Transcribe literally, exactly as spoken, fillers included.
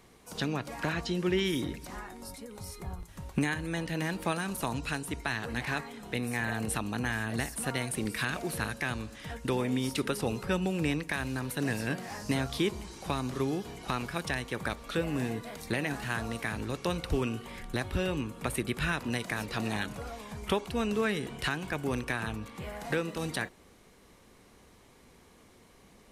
จังหวัดปราจีนบุรีงาน Maintenance Forum สองพันสิบแปด นะครับเป็นงานสัมมนาและแสดงสินค้าอุตสาหกรรมโดยมีจุดประสงค์เพื่อมุ่งเน้นการนำเสนอแนวคิดความรู้ความเข้าใจเกี่ยวกับเครื่องมือและแนวทางในการลดต้นทุนและเพิ่มประสิทธิภาพในการทำงานครบถ้วนด้วยทั้งกระบวนการเริ่มต้นจาก